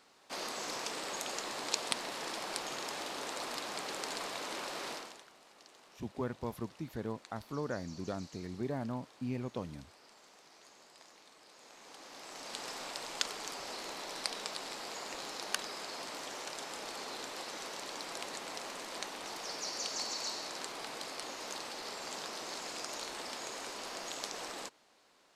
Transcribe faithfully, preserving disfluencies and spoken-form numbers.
Su cuerpo fructífero aflora durante el verano y el otoño.